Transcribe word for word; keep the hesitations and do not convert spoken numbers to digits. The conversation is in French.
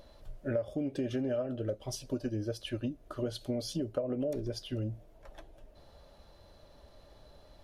La Junte générale de la Principauté des Asturies correspond aussi au Parlement des Asturies.